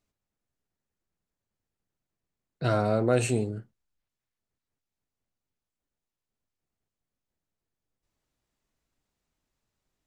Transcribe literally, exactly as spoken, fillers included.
Ah, imagino.